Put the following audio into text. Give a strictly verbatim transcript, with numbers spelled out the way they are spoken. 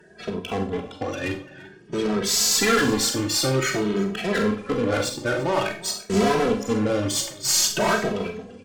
from tumble play, they are seriously socially impaired for the rest of their lives. One of the most startling